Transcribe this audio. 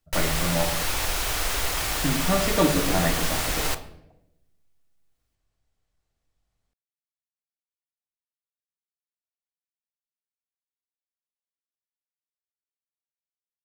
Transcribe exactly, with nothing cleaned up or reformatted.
っぱりその炭水化物を取らないとか